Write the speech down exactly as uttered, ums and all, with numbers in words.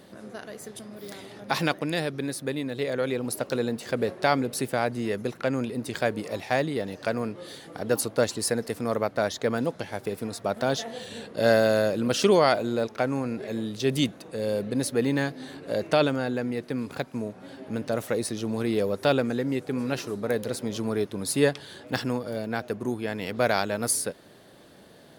إمضاء رئيس الجمهورية. احنا قلناها بالنسبة لنا الهيئة العليا المستقلة للانتخابات تعمل بصفة عادية بالقانون الانتخابي الحالي، يعني قانون عدد ستة عشر لسنة ألفين وأربعة عشر كما نقح في ألفين وسبعة عشر. آه المشروع القانون الجديد آه بالنسبة لنا آه طالما لم يتم ختمه من طرف رئيس الجمهورية وطالما لم يتم نشره برائد رسمي الجمهورية التونسية، نحن آه نعتبروه يعني عبارة على نص